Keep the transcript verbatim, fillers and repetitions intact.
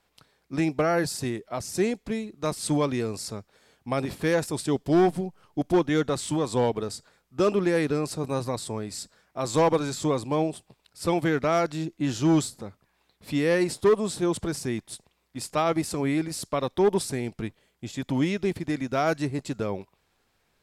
Lembrar-se a sempre da sua aliança. Manifesta ao seu povo o poder das suas obras, dando-lhe a herança nas nações. As obras de suas mãos são verdade e justa, fiéis todos os seus preceitos. Estáveis são eles para todo sempre, instituído em fidelidade e retidão.